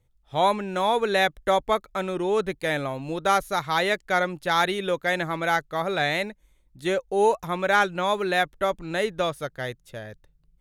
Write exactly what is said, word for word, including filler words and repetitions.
हम नव लैपटॉपक अनुरोध कयलहुँ मुदा सहायक कर्मचारी लोकनि हमरा कहलनि जे ओ हमरा नव लैपटॉप नहि दऽ सकैत छथि।